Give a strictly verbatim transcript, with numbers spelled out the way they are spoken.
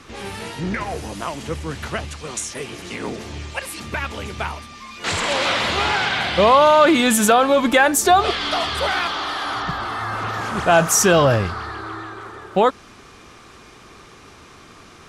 No amount of regret will save you. What is he babbling about? Oh, he used his own move against him? Oh, crap! That's silly. Poor